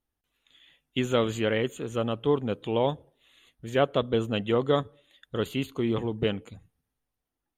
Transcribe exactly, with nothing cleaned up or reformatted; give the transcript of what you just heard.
І за взірець, за натурне тло взята безнадьога російської глибинки.